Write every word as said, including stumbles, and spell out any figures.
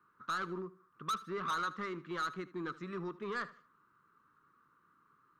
बताए गुरु। तो बस ये हालत है, इनकी आंखें इतनी नशीली होती हैं